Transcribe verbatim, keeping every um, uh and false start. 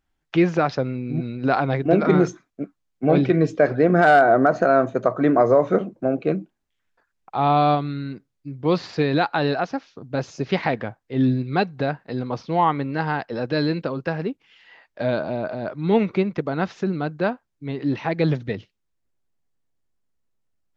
كيز عشان. م- لا انا دل... ممكن انا نست... قول لي. ممكن نستخدمها مثلا في تقليم أظافر ممكن. أم بص، لا للاسف، بس في حاجه، الماده اللي مصنوعه منها الاداه اللي انت قلتها دي، آه، آه، آه، ممكن تبقى نفس الماده من الحاجه اللي في بالي.